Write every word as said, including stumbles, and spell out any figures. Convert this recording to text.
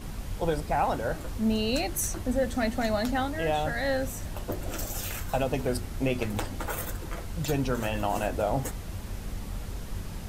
Well, there's a calendar. Neat. Is it a twenty twenty-one calendar? Yeah. It sure is. I don't think there's naked ginger men on it, though.